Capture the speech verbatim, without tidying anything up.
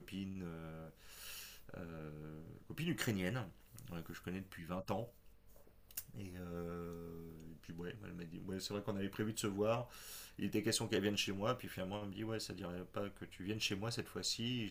copine, euh, euh, copine ukrainienne euh, que je connais depuis vingt ans. Et, euh, et puis ouais, elle m'a dit, ouais, c'est vrai qu'on avait prévu de se voir. Il était question qu'elle vienne chez moi, puis finalement elle me dit ouais, ça dirait pas que tu viennes chez moi cette fois-ci.